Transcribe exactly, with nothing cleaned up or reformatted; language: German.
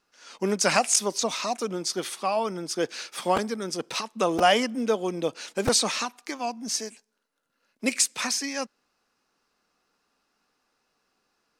Und unser Herz wird so hart und unsere Frauen, unsere Freunde, unsere Partner leiden darunter, weil wir so hart geworden sind. Nichts passiert.